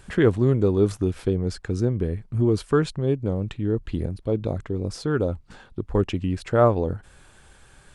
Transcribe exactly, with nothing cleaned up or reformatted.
In the country of Lunda lives the famous Cazimbe, who was first made known to Europeans by Doctor Lacerda, the Portuguese traveler.